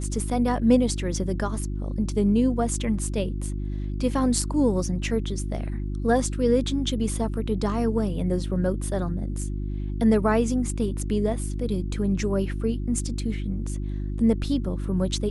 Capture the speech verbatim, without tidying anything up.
efforts to send out ministers of the gospel into the new western states, to found schools and churches there, lest religion should be suffered to die away in those remote settlements, and the rising states be less fitted to enjoy free institutions than the people from which they